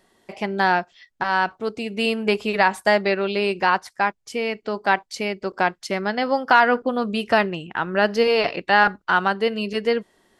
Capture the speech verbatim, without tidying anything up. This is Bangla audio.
দেখেন না, আহ প্রতিদিন দেখি রাস্তায় বেরোলে গাছ কাটছে তো কাটছে তো কাটছে, মানে এবং কারো কোনো বিকার নেই। আমরা যে এটা আমাদের নিজেদের